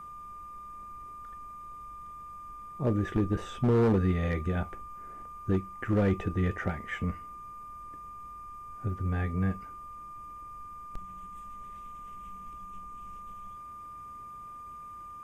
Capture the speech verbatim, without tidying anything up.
Obviously the smaller the air gap, the greater the attraction of the magnet.